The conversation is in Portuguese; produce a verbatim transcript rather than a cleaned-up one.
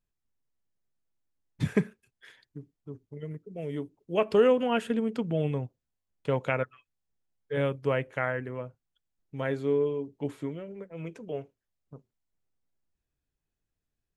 O filme é muito bom. E o, o ator eu não acho ele muito bom, não. Que é o cara é, do iCarly lá. Mas o, o filme é, é muito bom.